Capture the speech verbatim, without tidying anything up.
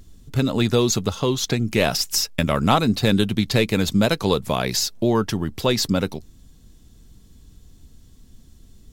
independently those of the host and guests, and are not intended to be taken as medical advice or to replace medical